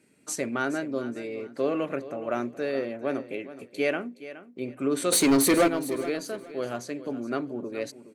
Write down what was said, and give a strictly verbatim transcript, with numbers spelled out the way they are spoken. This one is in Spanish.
semana en donde todos los restaurantes, bueno, que, que quieran, incluso si no sirven hamburguesas, pues hacen como una hamburguesa